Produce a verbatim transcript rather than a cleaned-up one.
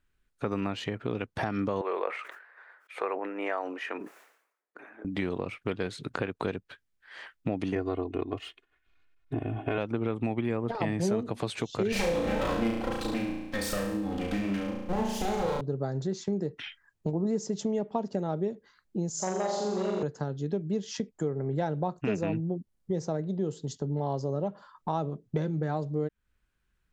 Kadınlar şey yapıyorlar ya, pembe alıyorlar. Sonra bunu niye almışım diyorlar. Böyle garip garip mobilyalar alıyorlar. Ee, herhalde biraz mobilya alırken Ya insanın bunun kafası çok şeyi de karışıyor. olabilir. Amerika bir hesabı mı oluyor bilmiyorum. Bunun şeyi de olabilir bence. Şimdi mobilya seçimi yaparken abi insanlar şimdi neye göre tercih ediyor? Bir şık görünümü. Yani Hı baktığın hı. zaman bu mesela gidiyorsun işte bu mağazalara abi bembeyaz böyle